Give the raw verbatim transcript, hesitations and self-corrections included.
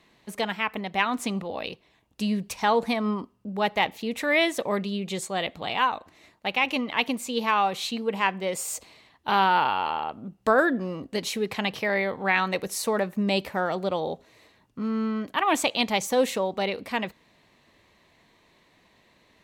is going to happen to Bouncing Boy? Do you tell him what that future is, or do you just let it play out? Like, I can I can see how she would have this uh, burden that she would kind of carry around that would sort of make her a little, um, I don't want to say antisocial, but it would kind of